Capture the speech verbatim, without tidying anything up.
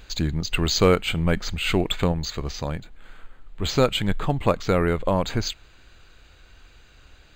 students to research and make some short films for the site, researching a complex area of art history